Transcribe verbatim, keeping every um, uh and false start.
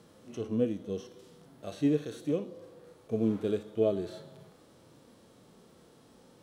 muchos méritos, así de gestión como intelectuales.